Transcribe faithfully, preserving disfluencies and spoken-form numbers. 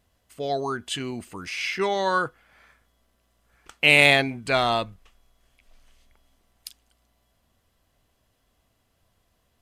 forward to for sure. And uh,